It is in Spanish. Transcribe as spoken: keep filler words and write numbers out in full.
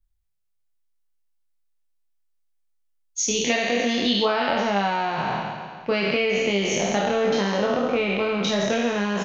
Sí, claro que sí, igual, o sea, puede que estés hasta aprovechándolo porque pues, muchas personas